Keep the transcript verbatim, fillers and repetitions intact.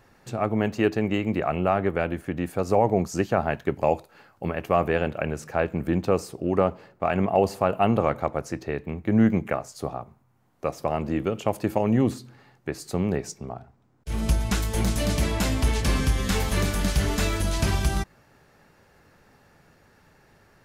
Argumentiert hingegen, die Anlage werde für die Versorgungssicherheit gebraucht, um etwa während eines kalten Winters oder bei einem Ausfall anderer Kapazitäten genügend Gas zu haben. Das waren die Wirtschaft T V News. Bis zum nächsten Mal.